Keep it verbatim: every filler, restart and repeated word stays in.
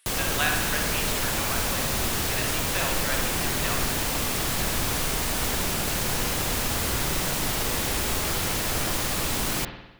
That last red means turned on my blade, and as he fell, dragging him down.